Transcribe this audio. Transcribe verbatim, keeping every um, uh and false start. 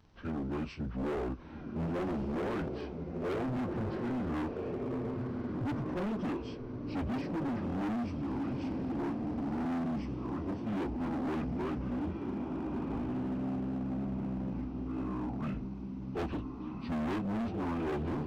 container nice and dry. We want to write on your container what the plant is. So this one is rosemary, so we write rosemary. Hopefully I've got it right when I do. Rosemary. Okay, so we write rosemary on there.